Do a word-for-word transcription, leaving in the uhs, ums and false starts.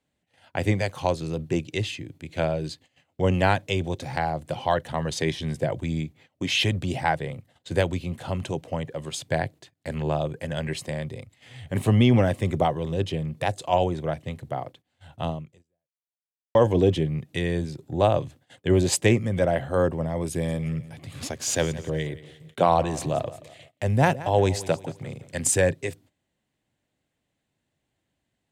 I think that causes a big issue because we're not able to have the hard conversations that we we should be having so that we can come to a point of respect and love and understanding. And for me, when I think about religion, that's always what I think about. Um, our religion is love. There was a statement that I heard when I was in, I think it was like seventh grade, God is love. And that always stuck with me and said, if